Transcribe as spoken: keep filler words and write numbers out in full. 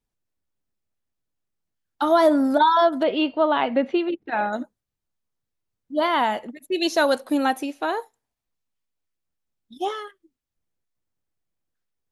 Oh, I love the Equalize, the T V show. Yeah, the T V show with Queen Latifah. Yeah.